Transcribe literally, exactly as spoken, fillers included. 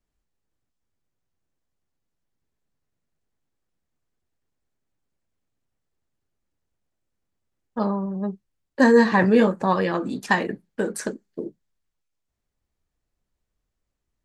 嗯，但是还没有到要离开的程度。